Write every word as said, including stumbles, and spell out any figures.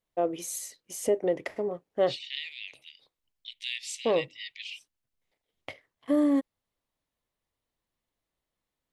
Ya his, hissetmedik ama. Heh. Şey vardı. Adı Efsane Hı. diye bir. Ha,